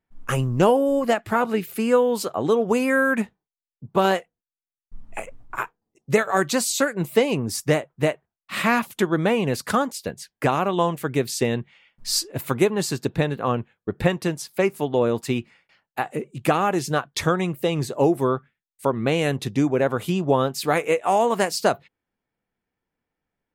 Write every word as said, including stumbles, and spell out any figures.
I know that probably feels a little weird, but I, I, there are just certain things that that have to remain as constants. God alone forgives sin. S- forgiveness is dependent on repentance, faithful loyalty. Uh, God is not turning things over for man to do whatever he wants, right? It, all of that stuff.